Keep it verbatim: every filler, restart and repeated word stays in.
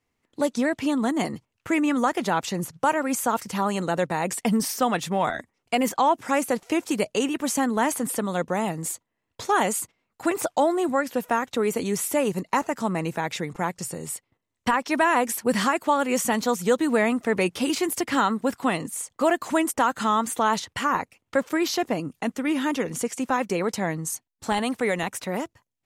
Like European linen, premium luggage options, buttery soft Italian leather bags, and so much more. And is all priced at fifty to eighty percent less than similar brands. Plus, Quince only works with factories that use safe and ethical manufacturing practices. Pack your bags with high-quality essentials you'll be wearing for vacations to come with Quince. Go to quince.com slash pack for free shipping and three sixty-five day returns. Planning for your next trip?